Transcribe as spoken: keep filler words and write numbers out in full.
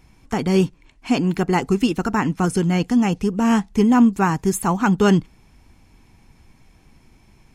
Tại đây, hẹn gặp lại quý vị và các bạn vào giờ này các ngày thứ ba, thứ năm và thứ sáu hàng tuần.